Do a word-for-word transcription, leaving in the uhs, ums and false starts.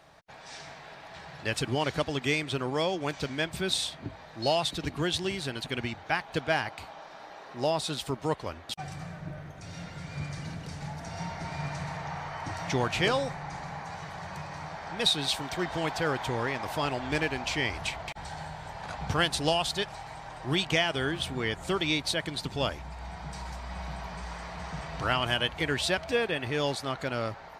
Nets had won a couple of games in a row, went to Memphis, lost to the Grizzlies, and it's going to be back-to-back losses for Brooklyn. George Hill misses from three-point territory in the final minute and change. Prince lost it, regathers with thirty-eight seconds to play. Brown had it intercepted, and Hill's not going to